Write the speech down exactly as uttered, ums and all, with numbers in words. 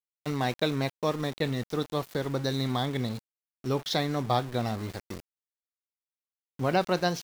Michael મેકકોર્મેકે નેતૃત્વ ફેરબદલની માંગને લોકશાહીનો ભાગ ગણાવી હતી. વડાપ્રધાન